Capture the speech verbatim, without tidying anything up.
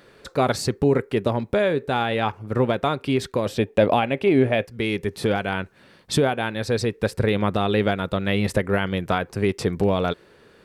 karssipurkki tuohon pöytään ja ruvetaan kiskoa sitten, ainakin yhdet biitit syödään, syödään ja se sitten striimataan livenä tonne Instagramin tai Twitchin puolelle.